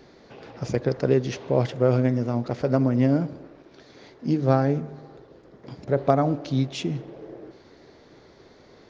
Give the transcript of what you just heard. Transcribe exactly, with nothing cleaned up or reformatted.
A Secretaria de Esporte vai organizar um café da manhã e vai preparar um kit